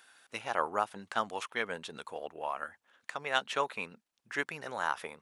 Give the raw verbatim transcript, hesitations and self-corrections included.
They had a rough and tumble scrimmage in the cold water, coming out choking, dripping and laughing.